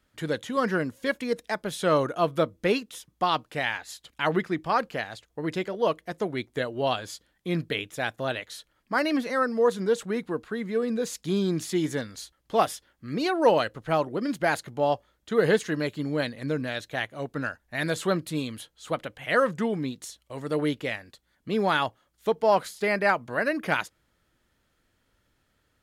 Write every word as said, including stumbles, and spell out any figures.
to the two hundred fiftieth episode of the Bates Bobcast, our weekly podcast where we take a look at the week that was in Bates Athletics. My name is Aaron Morse, and this week we're previewing the skiing seasons. Plus, Mia Roy propelled women's basketball to a history-making win in their NESCAC opener, and the swim teams swept a pair of dual meets over the weekend. Meanwhile, football standout Brennan Costa